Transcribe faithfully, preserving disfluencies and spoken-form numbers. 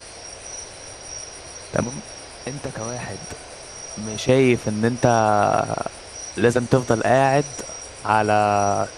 تمام. انت كواحد مش شايف ان انت لازم تفضل قاعد على